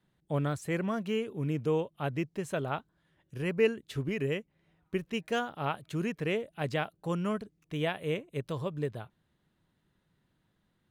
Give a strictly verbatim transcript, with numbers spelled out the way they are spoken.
ᱚᱱᱟ ᱥᱮᱨᱢᱟ ᱜᱮ ᱩᱱᱤ ᱫᱚ ᱟᱫᱤᱛᱛᱚ ᱥᱟᱞᱟᱜ ᱨᱮᱵᱮᱞ ᱪᱷᱩᱵᱤᱨᱮ ᱯᱨᱤᱛᱤᱠᱟ ᱟᱜ ᱪᱩᱨᱤᱛ ᱨᱮ ᱟᱡᱟᱜ ᱠᱚᱱᱱᱚᱲ ᱛᱮᱭᱟᱜ ᱮ ᱮᱛᱚᱦᱚᱵ ᱞᱮᱫᱟ ᱾